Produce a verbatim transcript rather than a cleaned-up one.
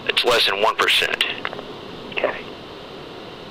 It's less than one percent. Okay.